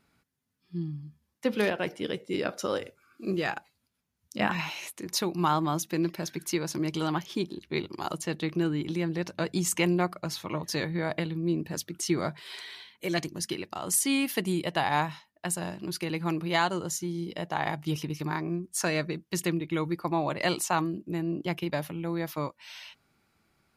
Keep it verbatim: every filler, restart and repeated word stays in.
Hmm. Det blev jeg rigtig, rigtig optaget af. Ja. Ja. Ej, det er to meget, meget spændende perspektiver, som jeg glæder mig helt vildt meget til at dykke ned i lige om lidt. Og I skal nok også få lov til at høre alle mine perspektiver. Eller det er måske lidt meget at sige, fordi at der er, altså nu skal jeg lægge hånden på hjertet og sige, at der er virkelig, virkelig mange. Så jeg vil bestemt ikke love, at vi kommer over det alt sammen. Men jeg kan i hvert fald love jer for,